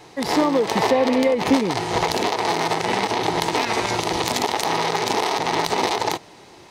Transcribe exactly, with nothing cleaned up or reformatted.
Very similar to seventy eighteen.